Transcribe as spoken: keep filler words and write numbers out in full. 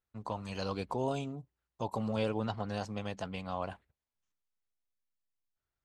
con el Dogecoin o como hay algunas monedas meme también ahora.